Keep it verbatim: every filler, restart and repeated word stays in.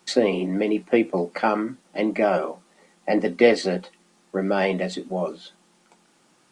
seen many people come and go, and the desert remained as it was.